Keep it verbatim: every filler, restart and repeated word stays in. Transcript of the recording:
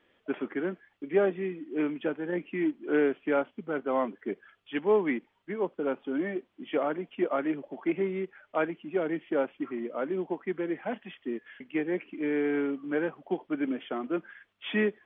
difikirin diya jî mücadeleki siyasi berdewam dike ji bo wî vî operasyonê ji alîkî alî hukukî heye alîkî jî alî siyasî heye alî hukukî berê her tiştê gerek mere hukuk bide meşandin çi